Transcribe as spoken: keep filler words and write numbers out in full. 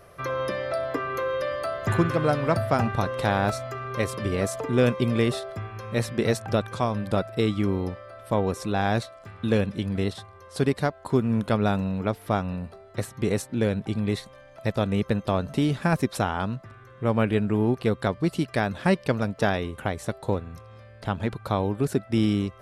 คุณกำลังรับฟังพอดแคสต์ เอส บี เอส Learn English เอส บี เอส ดอท คอม ดอท เอ ยู สแลช เลิร์น อิงลิช สวัสดีครับคุณกำลังรับฟัง เอส บี เอส Learn English ในตอนนี้เป็นตอนที่ห้าสิบสามเรามาเรียนรู้เกี่ยวกับวิธีการให้กำลังใจใครสักคนทำให้พวกเขารู้สึกดี